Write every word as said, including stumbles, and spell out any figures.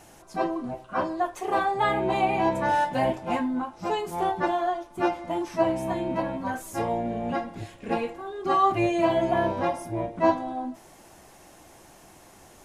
Två när alla trallar med, där hemma sjöngs den alltid, den sjöngs den gamla sången, redan då vi alla var små barn.